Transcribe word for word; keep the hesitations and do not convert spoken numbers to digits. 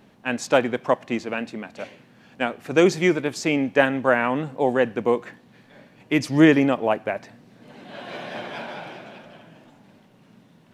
and study the properties of antimatter. Now, for those of you that have seen Dan Brown or read the book, it's really not like that.